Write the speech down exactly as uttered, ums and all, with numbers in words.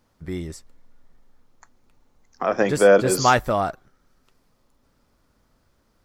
bees. I think just, that just is just my thought.